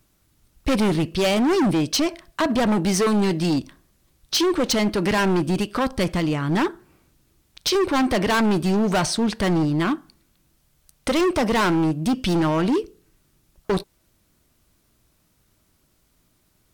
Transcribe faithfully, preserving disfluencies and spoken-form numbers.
Per il ripieno invece abbiamo bisogno di cinquecento grammi di ricotta italiana, cinquanta grammi di uva sultanina, trenta grammi di pinoli,